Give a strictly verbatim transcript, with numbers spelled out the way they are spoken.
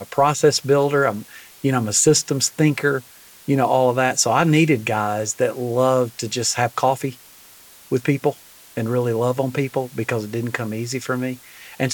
a process builder. I'm, you know, I'm a systems thinker, you know, all of that. So I needed guys that loved to just have coffee with people and really love on people, because it didn't come easy for me.